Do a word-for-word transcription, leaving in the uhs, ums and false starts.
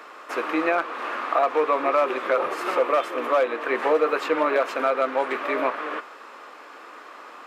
Cetinja, a bodovna razlika sa Brastom dva ili tri boda da ćemo, ja se nadam, objektivno